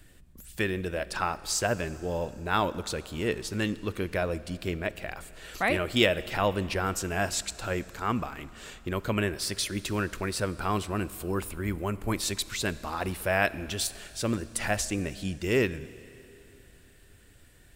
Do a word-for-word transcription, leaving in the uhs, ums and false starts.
fit into that top seven. Well, now it looks like he is. And then look at a guy like D K Metcalf. Right. You know, he had a Calvin Johnson-esque type combine, you know, coming in at six three, two hundred twenty-seven pounds, running four three, one point six percent body fat, and just some of the testing that he did.